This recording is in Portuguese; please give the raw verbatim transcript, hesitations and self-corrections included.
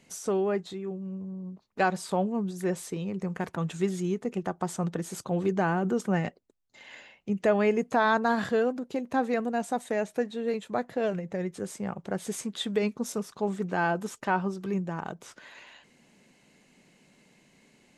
Pessoa de um garçom, vamos dizer assim, ele tem um cartão de visita que ele está passando para esses convidados, né? Então ele está narrando o que ele está vendo nessa festa de gente bacana. Então ele diz assim, ó, para se sentir bem com seus convidados, carros blindados.